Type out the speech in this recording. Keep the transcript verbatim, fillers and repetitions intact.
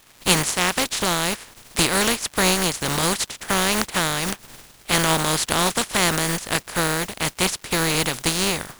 In savage life, the early spring is the most trying time, and almost all the famines occurred at this period of the year.